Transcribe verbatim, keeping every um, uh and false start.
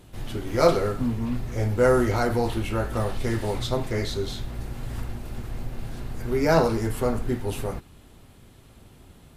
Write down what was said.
to the other, mm-hmm. and very high voltage direct current cable in some cases, in reality, in front of people's front